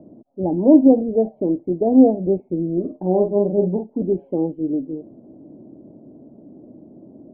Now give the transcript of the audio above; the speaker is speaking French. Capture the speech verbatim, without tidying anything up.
La mondialisation de ces dernières décennies a engendré beaucoup d'échanges illégaux.